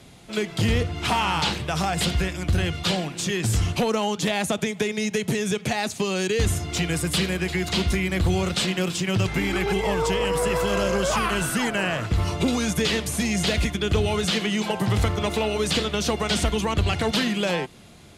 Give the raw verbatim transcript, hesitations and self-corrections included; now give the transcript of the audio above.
To get high, the high să te întreb concis. Hold on, Jazz, I think they need their pins and pads for this. Cine se ține de gât cu tine, cu oricine, oricine o dă bine, cu orice M C fără rușine, zine. Who is the M Cs that kicked in the door, always giving you more perfecting the flow, always killing the show, running circles round them like a relay?